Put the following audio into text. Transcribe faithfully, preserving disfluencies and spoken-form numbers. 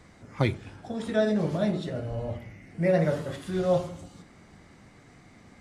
はい、こうしてる間にも毎日あの眼鏡がとか普通の